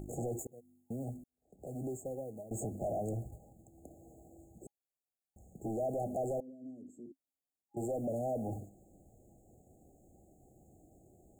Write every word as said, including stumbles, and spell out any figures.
pode deixar guardado essa palavra. Obrigado, rapaziada. Você é brabo.